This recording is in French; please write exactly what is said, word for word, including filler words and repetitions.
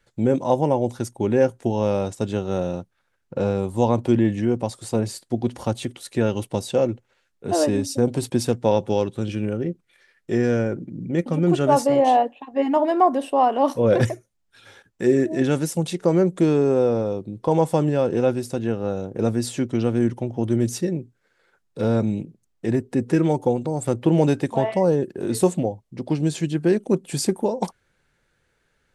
même avant la rentrée scolaire, pour, euh, c'est-à-dire euh, euh, voir un peu les lieux, parce que ça nécessite beaucoup de pratique, tout ce qui est aérospatial. Euh, Ah c'est, ouais. c'est un peu spécial par rapport à l'auto-ingénierie. Et, euh, mais quand Du même, coup, tu j'avais avais, senti... euh, tu avais énormément de choix alors. Ouais. Et, et j'avais senti quand même que, euh, quand ma famille, elle avait, c'est-à-dire, euh, elle avait su que j'avais eu le concours de médecine, euh, elle était tellement contente, enfin, tout le monde était content, Ouais. et, euh, sauf moi. Du coup, je me suis dit, bah, écoute, tu sais quoi?